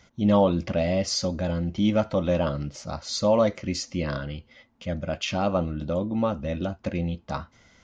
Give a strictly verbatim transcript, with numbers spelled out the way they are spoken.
Inoltre esso garantiva tolleranza solo ai cristiani che abbracciavano il dogma della Trinità.